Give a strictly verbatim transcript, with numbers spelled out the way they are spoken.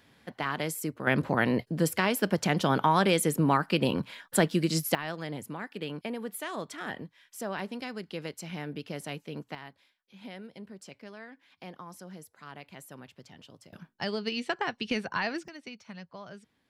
That is super important. The sky's the potential, and all it is is marketing. It's like you could just dial in his marketing and it would sell a ton. So I think I would give it to him because I think that him in particular and also his product has so much potential too. I love that you said that because I was going to say Tentacle as